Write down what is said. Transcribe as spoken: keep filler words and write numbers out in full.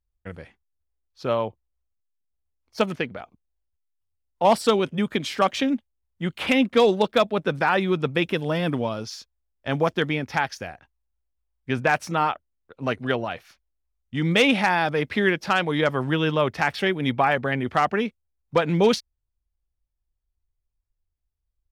going to be. So something to think about. Also with new construction, you can't go look up what the value of the vacant land was and what they're being taxed at, because that's not like real life. You may have a period of time where you have a really low tax rate when you buy a brand new property, but in most